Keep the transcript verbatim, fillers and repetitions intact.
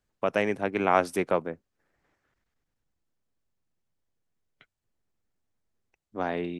पता ही नहीं था कि लास्ट डे कब है। भाई